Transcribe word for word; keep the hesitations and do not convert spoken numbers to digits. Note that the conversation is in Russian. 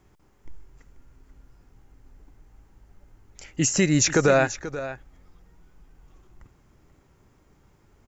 истеричка да